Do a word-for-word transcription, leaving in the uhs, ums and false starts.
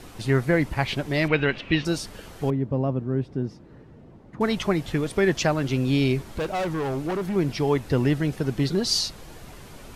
You're a very passionate man, whether it's business or your beloved Roosters. twenty twenty-two, it's been a challenging year, but overall, what have you enjoyed delivering for the business?